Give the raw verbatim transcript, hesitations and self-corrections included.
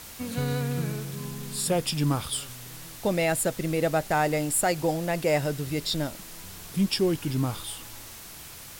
sete de março. Começa a primeira batalha em Saigon na Guerra do Vietnã. vinte e oito de março.